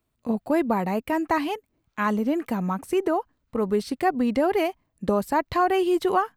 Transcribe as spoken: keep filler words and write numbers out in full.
ᱚᱠᱚᱭ ᱵᱟᱰᱟᱭ ᱠᱟᱱ ᱛᱟᱦᱮᱸᱫ ᱟᱞᱮᱨᱮᱱ ᱠᱟᱢᱟᱠᱥᱷᱤ ᱫᱚ ᱯᱨᱚᱵᱮᱥᱤᱠᱟ ᱵᱤᱰᱟᱹᱣ ᱨᱮ ᱫᱚᱥᱟᱨ ᱴᱷᱟᱣ ᱨᱮᱭ ᱦᱤᱡᱩᱜᱼᱟ ?